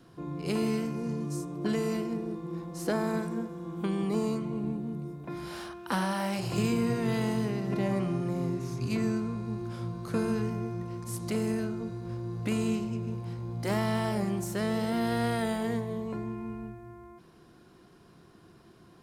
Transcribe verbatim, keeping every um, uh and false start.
is listening. I hear it, and if you could still be dancing.